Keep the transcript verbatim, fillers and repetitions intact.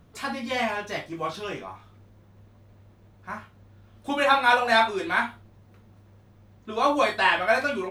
ถ้าได้แย่แล้วแจกกิฟต์วอเชอร์อีกเหรอฮะคุณไปทำงานโรงแรมอื่นไหมหรือว่าห่วยแตกมันก็ได้ต้องอยู่